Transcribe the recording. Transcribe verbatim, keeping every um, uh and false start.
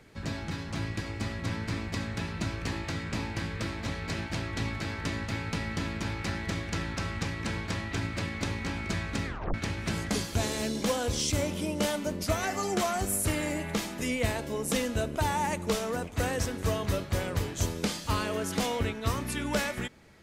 Shaking and the driver was sick. The apples in the back were a present from the parish. I was holding on to every